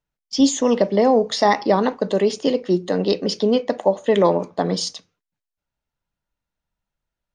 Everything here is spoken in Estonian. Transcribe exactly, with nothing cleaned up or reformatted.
Siis sulgeb Leo ukse ja annab ka turistile kviitungi, mis kinnitab kohvri loovutamist.